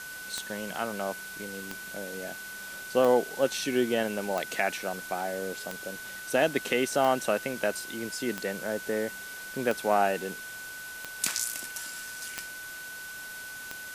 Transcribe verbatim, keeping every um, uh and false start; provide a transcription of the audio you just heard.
screen. I don't know if you need, uh, yeah. So let's shoot it again, and then we'll like catch it on fire or something. Because I had the case on, so I think that's, you can see a dent right there. I think that's why I didn't